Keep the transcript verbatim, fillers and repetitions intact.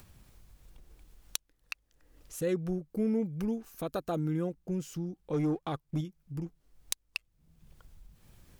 Saibu kunu blu fatata million kunsu oyo akpi blu.